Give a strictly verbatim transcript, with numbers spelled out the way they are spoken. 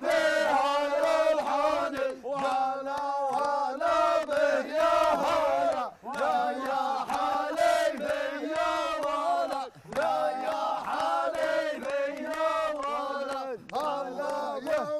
هلا الحاني وهلا وهلا به يا هلا يا يا حليبي يا ولد يا يا حليبي يا ولد هلا يا